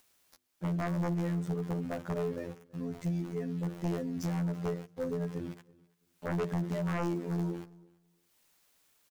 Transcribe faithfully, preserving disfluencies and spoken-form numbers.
രണ്ടാമത് അധ്യായം സൂറത്തുൽ ബഖറയുടെ നൂറ്റി എൺപത്തി അഞ്ചാമത്തെ വചനത്തിൽ വളരെ കൃത്യമായി ഒരു